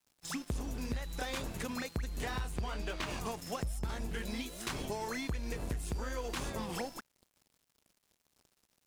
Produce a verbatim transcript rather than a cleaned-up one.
Shoot shooting that thing can make the guys wonder of what's underneath, or even if it's real. I'm hoping